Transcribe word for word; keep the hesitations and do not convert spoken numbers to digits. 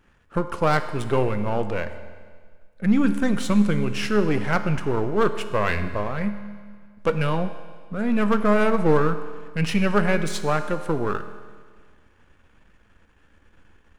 Her clack was going all day, and you would think something would surely happen to her works by and by. But no, they never got out of order, and she never had to slack up for work.